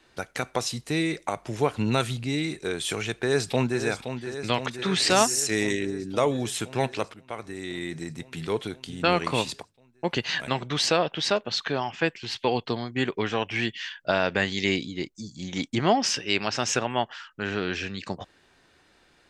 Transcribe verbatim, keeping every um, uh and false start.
la capacité à pouvoir naviguer euh, sur G P S dans le désert. Donc tout Et ça, c'est là où se plantent la plupart des, des- des pilotes qui ne d'accord. réussissent pas. Ok, Ouais. donc d'où ça, tout ça parce que en fait le sport automobile aujourd'hui, euh, ben il est, il est, il est immense et moi sincèrement je, je n'y comprends